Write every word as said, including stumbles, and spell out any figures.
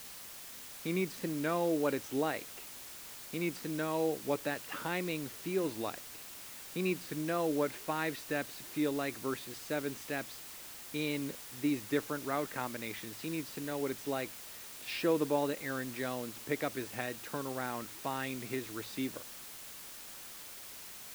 He needs to know what it's like. He needs to know what that timing feels like. He needs to know what five steps feel like versus seven steps in these different route combinations. He needs to know what it's like to show the ball to Aaron Jones, pick up his head, turn around, find his receiver.